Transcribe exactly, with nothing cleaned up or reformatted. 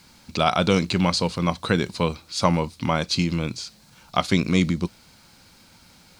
Like, I don't give myself enough credit for some of my achievements. I think maybe